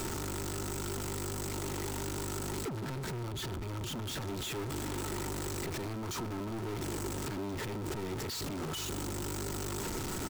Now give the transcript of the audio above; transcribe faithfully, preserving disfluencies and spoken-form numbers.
Nunca nos, nos ha dicho que tenemos una nube tan ingente de testigos.